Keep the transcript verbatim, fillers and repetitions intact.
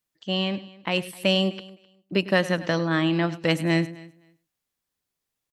working, I think because of the line of business